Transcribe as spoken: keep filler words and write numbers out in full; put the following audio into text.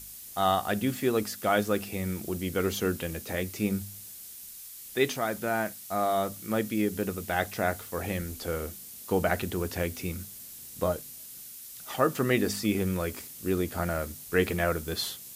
Uh, I do feel like guys like him would be better served in a tag team. They tried that. Uh, might be a bit of a backtrack for him to go back into a tag team. But hard for me to see him like really kind of breaking out of this